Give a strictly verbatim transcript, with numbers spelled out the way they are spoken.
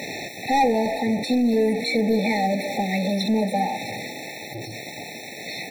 Paula continued to be held by his mother.